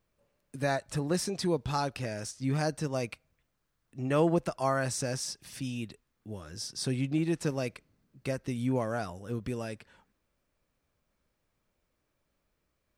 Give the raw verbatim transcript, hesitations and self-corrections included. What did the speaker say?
that to listen to a podcast, you had to like know what the R S S feed was. So you needed to like get the U R L. It would be like